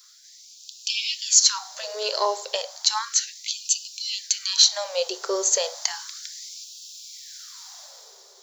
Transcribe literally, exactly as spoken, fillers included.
Derek is dropping me off at Johns Hopkins International Medical Center.